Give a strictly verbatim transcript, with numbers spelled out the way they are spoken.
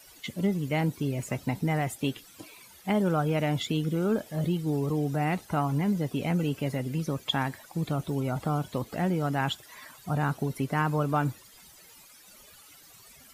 és röviden té eszeknek nevezték. Erről a jelenségről Rigó Róbert, a Nemzeti Emlékezet Bizottság kutatója tartott előadást a Rákóczi táborban.